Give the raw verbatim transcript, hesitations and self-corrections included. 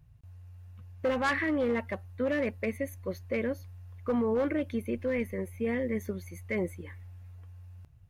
Trabajan en la captura de peces costeros como un requisito esencial de subsistencia.